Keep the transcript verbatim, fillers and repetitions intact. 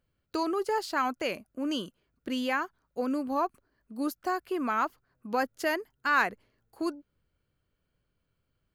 ᱛᱚᱱᱩᱡᱟ ᱥᱟᱶᱛᱮ ᱩᱱᱤ ᱯᱨᱤᱭᱟ, ᱚᱱᱩᱵᱷᱚᱵ, ᱜᱩᱥᱛᱟᱠᱤ ᱢᱟᱯᱷ, ᱵᱚᱪᱪᱚᱱ ᱟᱨ ᱠᱷᱩᱫ